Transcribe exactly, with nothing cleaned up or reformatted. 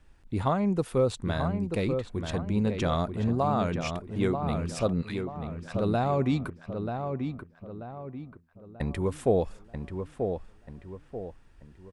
Behind the first man, the gate, which had been ajar, enlarged, the opening suddenly, and a loud eager, and a loud eager, and a loud eager, into a fourth, into a fourth, into a fourth, into a